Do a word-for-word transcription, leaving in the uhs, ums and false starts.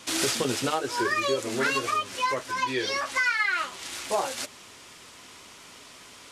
This one is not as good. You do have a little bit of an obstructed view. But